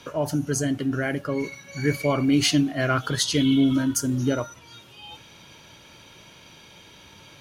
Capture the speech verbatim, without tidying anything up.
often present in radical Reformation-era Christian movements in Europe.